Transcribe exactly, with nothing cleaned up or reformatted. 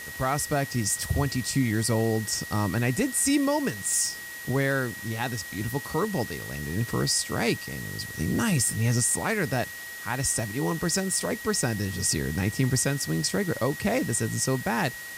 The prospect, he's twenty-two years old, um, and I did see moments where he had this beautiful curveball that he landed in for a strike, and it was really nice. And he has a slider that had a seventy-one percent strike percentage this year, nineteen percent swing strike rate. Okay, this isn't so bad.